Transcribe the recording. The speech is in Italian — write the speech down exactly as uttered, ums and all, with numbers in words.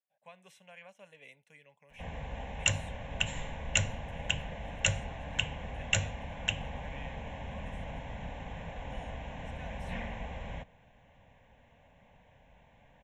Quando sono arrivato all'evento io non conoscevo